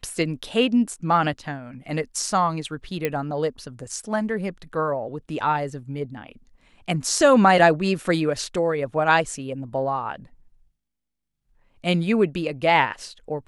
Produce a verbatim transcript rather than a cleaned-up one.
erupts in cadenced monotone, and its song is repeated on the lips of the slender-hipped girl with the eyes of midnight. And so might I weave for you a story of what I see in the ballade. And you would be aghast or